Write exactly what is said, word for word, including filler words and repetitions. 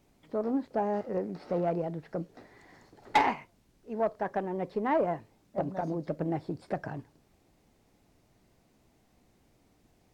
сторону стояли рядышком. И вот как она, начиная там кому-то подносить стакан,